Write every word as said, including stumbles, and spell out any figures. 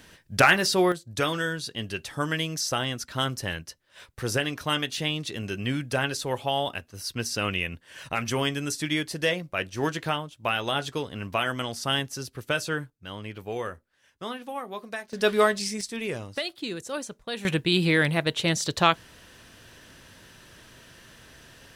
Dinosaurs, Donors, and Determining Science Content, presenting climate change in the new Dinosaur Hall at the Smithsonian. I'm joined in the studio today by Georgia College Biological and Environmental Sciences professor Melanie DeVore. Melanie DeVore, welcome back to W R G C Studios. Thank you. It's always a pleasure to be here and have a chance to talk